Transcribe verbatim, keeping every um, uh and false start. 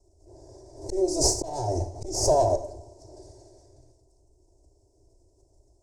He was a spy. He saw it.